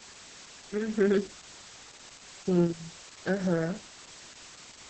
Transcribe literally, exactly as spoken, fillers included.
Uhum. Sim. Aham.